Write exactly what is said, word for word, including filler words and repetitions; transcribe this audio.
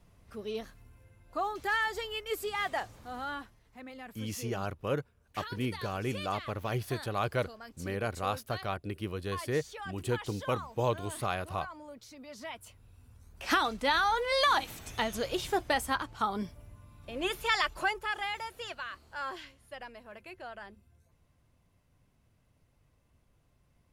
Courir. Contagem iniciada. É melhor fugir. E C R पर अपनी गाड़ी लापरवाही से चलाकर मेरा रास्ता काटने की वजह से मुझे तुम पर बहुत गुस्सा आया था। Countdown läuft. Also ich würde besser abhauen. Inicia la cuenta regresiva. Ah, será mejor que corran.